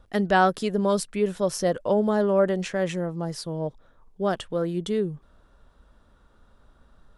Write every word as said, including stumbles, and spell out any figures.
And Balki the most beautiful said, O my lord and treasure of my soul, what will you do?